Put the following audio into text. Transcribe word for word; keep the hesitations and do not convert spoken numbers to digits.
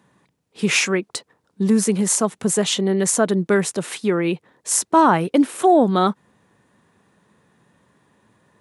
he shrieked, losing his self-possession in a sudden burst of fury. "Spy! Informer!"